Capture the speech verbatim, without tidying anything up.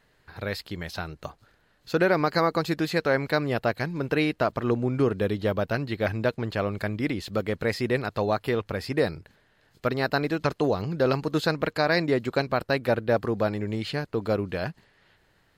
Reski Mesanto. Saudara, Mahkamah Konstitusi atau M K menyatakan menteri tak perlu mundur dari jabatan jika hendak mencalonkan diri sebagai presiden atau wakil presiden. Pernyataan itu tertuang dalam putusan perkara yang diajukan Partai Garda Perubahan Indonesia atau Garuda